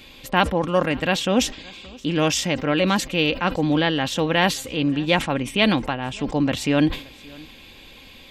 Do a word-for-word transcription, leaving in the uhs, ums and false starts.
Está por los retrasos y los eh, problemas que acumulan las obras en Villa Fabriciano para su conversión